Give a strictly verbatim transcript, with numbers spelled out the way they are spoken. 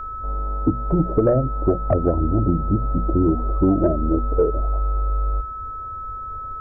Et tout cela pour avoir voulu discuter au flot un notaire.